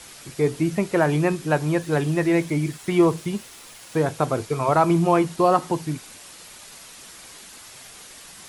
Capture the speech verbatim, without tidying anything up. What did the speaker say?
que dicen que la línea, la línea, la línea tiene que ir sí o sí, se desapareció. Ahora mismo hay todas las posibilidades.